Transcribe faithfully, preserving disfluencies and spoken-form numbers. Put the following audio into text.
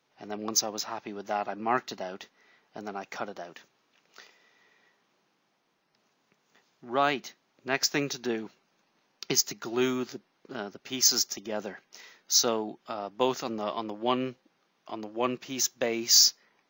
And then once I was happy with that, I marked it out, and then I cut it out. Right, next thing to do is to glue the, uh, the pieces together. So uh, both on the on the one on the one piece base